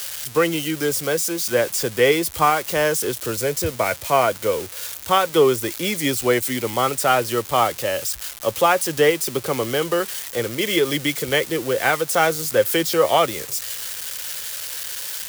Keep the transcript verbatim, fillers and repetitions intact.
Bringing you this message that today's podcast is presented by Podgo. Podgo is the easiest way for you to monetize your podcast. Apply today to become a member and immediately be connected with advertisers that fit your audience.